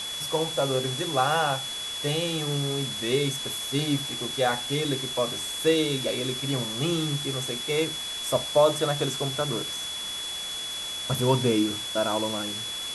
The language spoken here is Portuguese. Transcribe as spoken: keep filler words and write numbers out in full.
Os computadores de lá tem um I D específico, que é aquele que pode ser, e aí ele cria um link, não sei o que, só pode ser naqueles computadores. Mas eu odeio dar aula online.